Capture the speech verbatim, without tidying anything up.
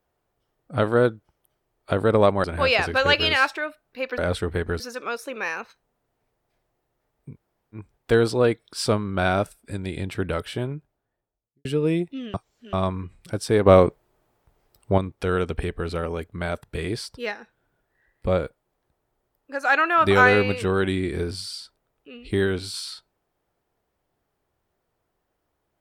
I've read, I've read a lot more than half. Well, yeah, but like papers. in Astro Papers, Astro Papers, is it mostly math? There's like some math in the introduction, usually. Mm-hmm. Um, I'd say about one third of the papers are like math based. Yeah. But because I don't know if the I... other majority is mm. here's